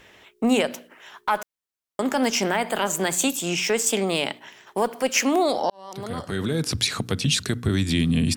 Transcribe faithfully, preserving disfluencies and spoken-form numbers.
Нет, от ребенка начинает разносить еще сильнее. Вот почему... Такое появляется психопатическое поведение.